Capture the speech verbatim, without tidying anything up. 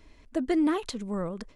The benighted world